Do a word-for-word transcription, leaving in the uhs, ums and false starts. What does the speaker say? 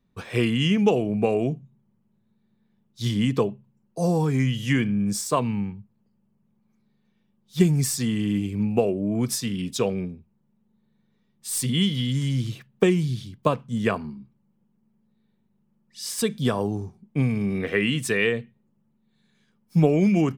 喜無無，已讀哀怨深。應是舞池中，始以悲不淫。昔有吳起者，舞沒